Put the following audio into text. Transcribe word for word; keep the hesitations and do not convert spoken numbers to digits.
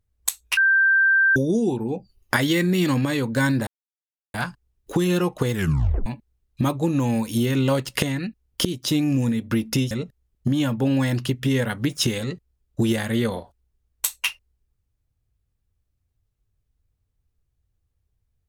Uhuru aye nino ma Uganda kwero kwero ma gunongo iye loch ken ki cing muni British mia bungwen ki piero abicel wi aryo.